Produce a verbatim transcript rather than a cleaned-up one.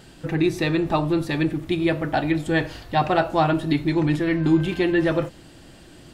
Thirty seven thousand seven fifty की यहाँ पर टारगेट्स जो है यहाँ पर आपको आराम से देखने को मिल सकते हैं। डोजी कैंडल यहाँ पर